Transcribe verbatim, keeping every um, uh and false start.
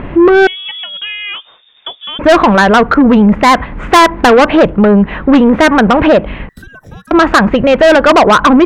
เจ้าของร้านเราคือวิงแซบแซบแปลว่าเผ็ดมึงวิงแซบมันต้องเผ็ดมาสั่งซิกเนเจอร์แล้วก็บอกว่าเอาไม่